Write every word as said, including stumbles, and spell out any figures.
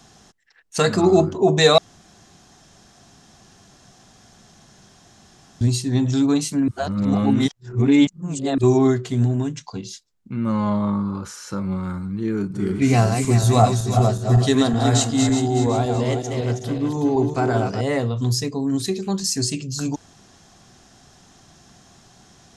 Só que o, Ah, o B O do incêndio desligou em cima da tomou hum, meio um gerador, queimou um monte de coisa. nossa, mano, meu Deus. Liga lá, foi zoado, foi zoado. Porque, mano, eu acho que o, a elétrica era tudo paralela, não sei como, não sei o que aconteceu, eu sei que desligou.